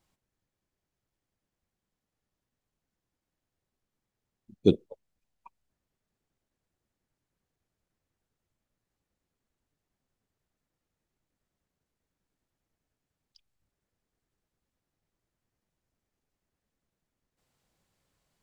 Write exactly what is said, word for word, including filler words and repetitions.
Kötü.